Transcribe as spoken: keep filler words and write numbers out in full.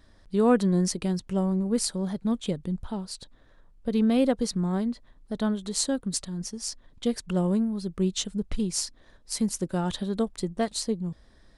The ordinance against blowing a whistle had not yet been passed, but he made up his mind that under the circumstances Jack's blowing was a breach of the peace, since the guard had adopted that signal.